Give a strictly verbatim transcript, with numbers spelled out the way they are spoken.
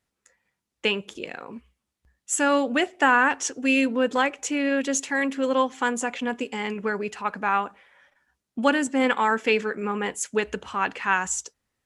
Thank you. So with that, we would like to just turn to a little fun section at the end where we talk about what has been our favorite moments with the podcast